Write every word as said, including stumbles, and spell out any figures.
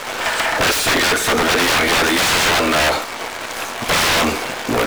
Let's see here for the video here. These on uh, um, what